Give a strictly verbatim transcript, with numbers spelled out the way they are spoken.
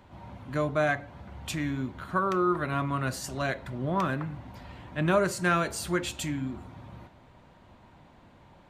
go back to curve, and I'm going to select one. And notice now it's switched to